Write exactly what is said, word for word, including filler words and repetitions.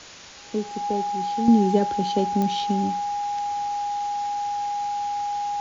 эти пять вещей нельзя прощать мужчине